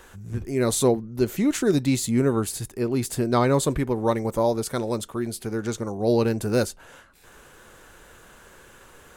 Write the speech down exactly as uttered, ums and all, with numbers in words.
You know, so the future of the D C universe, at least to, now I know some people are running with all this kind of lends credence to they're just going to roll it into this.